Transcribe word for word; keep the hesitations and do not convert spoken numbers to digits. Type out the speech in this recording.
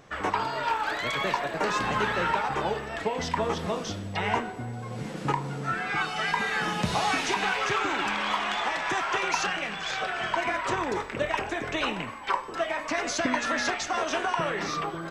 Look at this, look at this. I think they've got, oh, close, close, close, and... Oh, and she got two! And fifteen seconds! They got two, they got fifteen, they got ten seconds for six thousand dollars!